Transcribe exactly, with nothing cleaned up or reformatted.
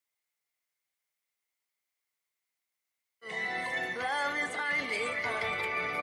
Love is only